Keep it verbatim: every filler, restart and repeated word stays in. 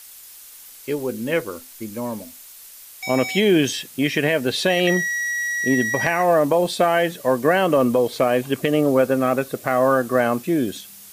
it would never be normal. On a fuse, you should have the same, either power on both sides or ground on both sides, depending on whether or not it's a power or ground fuse.